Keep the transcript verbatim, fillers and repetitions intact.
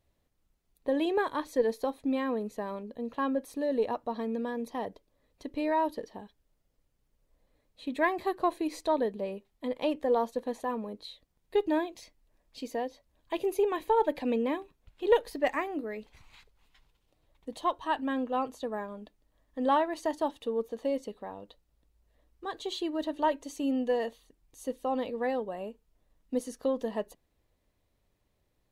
The lemur uttered a soft meowing sound and clambered slowly up behind the man's head, to peer out at her. She drank her coffee stolidly and ate the last of her sandwich. "Good night," she said. "I can see my father coming now. He looks a bit angry." The top hat man glanced around, and Lyra set off towards the theatre crowd. Much as she would have liked to see the Sithonic Railway, Missus Coulter had said.